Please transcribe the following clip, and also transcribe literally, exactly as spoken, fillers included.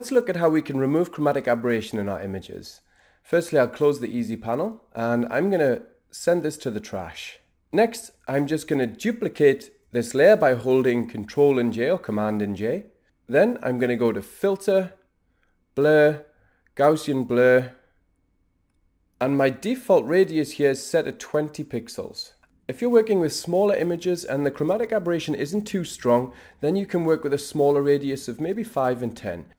Let's look at how we can remove chromatic aberration in our images. Firstly, I'll close the Easy panel and I'm going to send this to the trash. Next, I'm just going to duplicate this layer by holding Control and J or Command and J. Then I'm going to go to Filter, Blur, Gaussian Blur, and my default radius here is set at twenty pixels. If you're working with smaller images and the chromatic aberration isn't too strong, then you can work with a smaller radius of maybe five and ten.